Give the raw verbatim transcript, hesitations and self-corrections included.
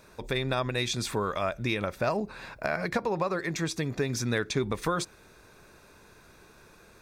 of Fame nominations for uh, the N F L. Uh, a couple of other interesting things in there, too. But first,